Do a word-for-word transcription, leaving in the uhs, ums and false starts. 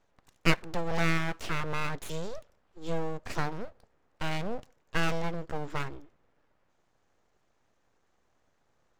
Abdullah Tamardi, Yu Kong, and Alan Govan.